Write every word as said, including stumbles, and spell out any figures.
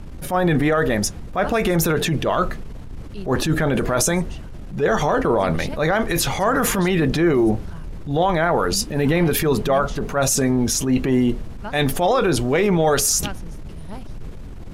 I find in V R games, if I play games that are too dark or too kind of depressing, they're harder on me. Like, I'm, it's harder for me to do long hours in a game that feels dark, depressing, sleepy, and Fallout is way more